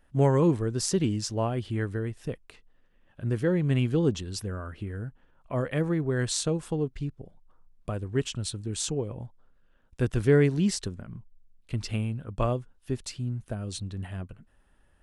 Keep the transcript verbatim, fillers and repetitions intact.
Moreover, the cities lie here very thick, and the very many villages there are here are everywhere so full of people, by the richness of their soil, that the very least of them contain above fifteen thousand inhabitants.